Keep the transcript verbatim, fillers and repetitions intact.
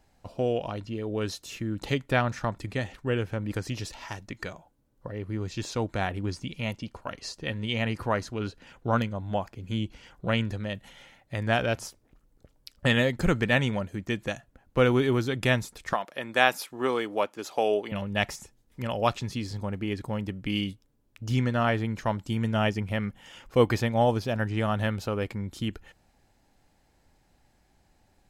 the whole idea was to take down Trump, to get rid of him because he just had to go, right? He was just so bad. He was the Antichrist, and the Antichrist was running amok, and he reined him in. And that that's, and it could have been anyone who did that, but it, it was against Trump. And that's really what this whole, you know, next, you know, election season is going to be, is going to be demonizing Trump, demonizing him, focusing all this energy on him so they can keep